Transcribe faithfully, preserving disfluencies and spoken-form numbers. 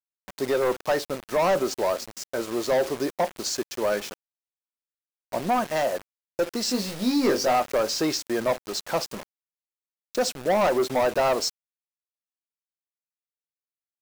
to get a replacement driver's licence as a result of the Optus situation. I might add that this is years after I ceased to be an Optus customer. Just why was my data